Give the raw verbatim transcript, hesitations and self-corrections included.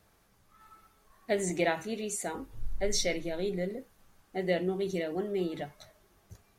Ad zegreɣ tilisa, ad cergeɣ ilel, ad rnuɣ igrawen ma ilaq.